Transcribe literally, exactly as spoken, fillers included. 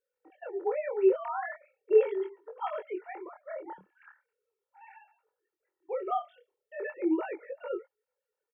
where we are in the policy framework right now. We're not anything like uh,